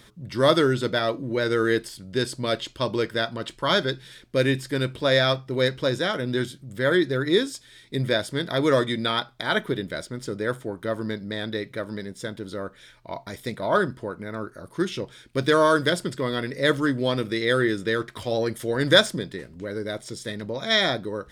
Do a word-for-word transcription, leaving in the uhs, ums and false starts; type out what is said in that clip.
druthers about whether it's this much public, that much private, but it's going to play out the way it plays out. And there's very, there is investment. I would argue not adequate investment. So therefore government mandate, government incentives are, I think are important and are, are crucial, but there are investments going on in every one of the areas they're calling for investment in, whether that's sustainable ag or